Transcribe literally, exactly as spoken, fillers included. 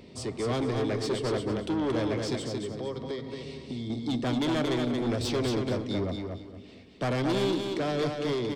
que van desde el acceso a la cultura, el acceso al deporte y, y también la revinculación educativa. Para mí, cada vez que,